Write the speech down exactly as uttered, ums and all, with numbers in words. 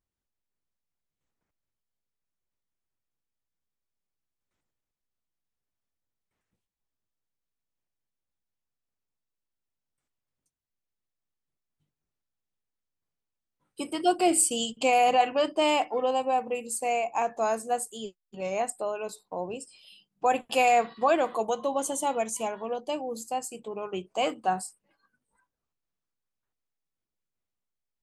Yo entiendo que sí, que realmente uno debe abrirse a todas las ideas, todos los hobbies, porque, bueno, ¿cómo tú vas a saber si algo no te gusta si tú no lo intentas?